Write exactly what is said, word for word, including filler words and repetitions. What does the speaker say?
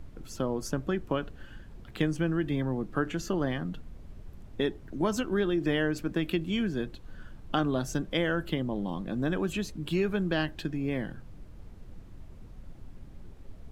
So simply put, a kinsman redeemer would purchase a land. It wasn't really theirs, but they could use it unless an heir came along, and then it was just given back to the heir.